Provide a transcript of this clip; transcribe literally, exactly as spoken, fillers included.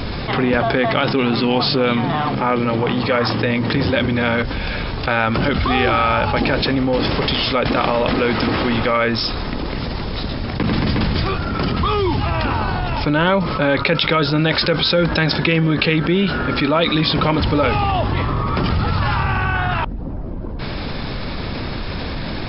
Pretty epic. I thought it was awesome. I don't know what you guys think. Please let me know. Um, hopefully uh, if I catch any more footage like that, I'll upload them for you guys. For now, uh, catch you guys in the next episode. Thanks for gaming with K B. If you like, leave some comments below.